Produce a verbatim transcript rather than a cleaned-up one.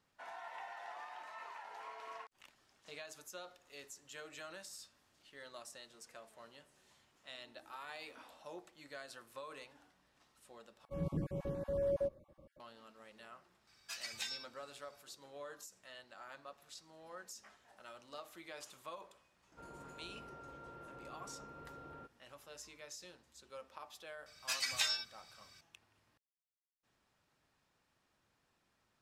Hey guys, what's up? It's Joe Jonas here in Los Angeles, California, and I hope you guys are voting for the going on right now. And me and my brothers are up for some awards, and I'm up for some awards, and I would love for you guys to vote for me. That'd be awesome. And hopefully I'll see you guys soon. So go to popstar online dot com.